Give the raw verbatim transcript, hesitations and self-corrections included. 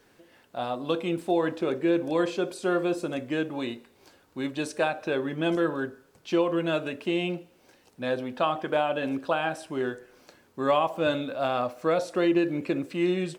Uh, looking forward to a good worship service and a good week. We've just got to remember we're children of the King, and as we talked about in class, we're we're often uh, frustrated and confused